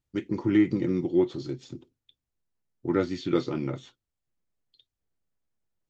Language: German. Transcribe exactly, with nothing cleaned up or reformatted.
mit einem Kollegen im Büro zu sitzen? Oder siehst du das anders?